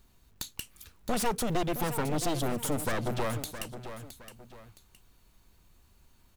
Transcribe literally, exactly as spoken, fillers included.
Wuse two dey different from Wuse zone two for Abuja.